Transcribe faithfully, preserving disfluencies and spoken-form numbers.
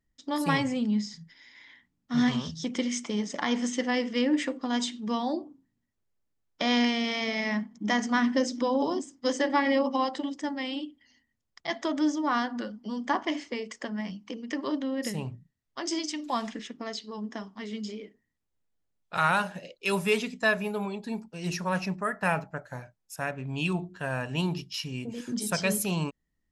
Sim. normaizinhos. Ai, Uhum. que tristeza. Aí você vai ver o chocolate bom, é, das marcas boas, você vai ler o rótulo também, é todo zoado. Não tá perfeito também. Tem muita gordura. Sim. Onde a gente encontra o chocolate bom, então, hoje em dia? Ah, eu vejo que tá vindo muito im- eh, chocolate importado pra cá, sabe? Milka, Lindt. Só que Lindt. assim,